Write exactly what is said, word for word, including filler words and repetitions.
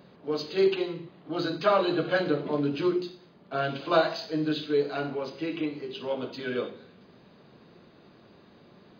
was taking, was entirely dependent on the jute and flax industry and was taking its raw material.